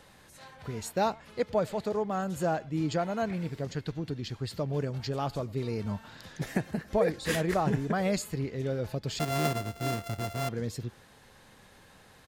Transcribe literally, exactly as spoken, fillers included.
questa, e poi fotoromanza di Gianna Nannini, perché a un certo punto dice questo amore è un gelato al veleno. Poi sono arrivati i maestri e gli ho fatto scendere uno perché avrei messo tutto